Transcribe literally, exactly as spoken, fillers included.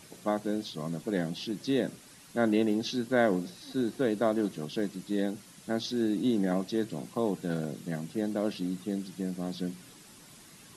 发生死亡的不良事件。那年龄是在五十四岁到六十九岁之间，那是疫苗接种后的两天到二十一天之间发生。